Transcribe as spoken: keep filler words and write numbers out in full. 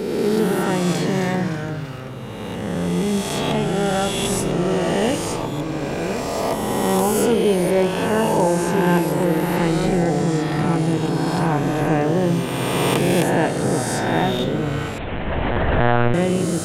Ready to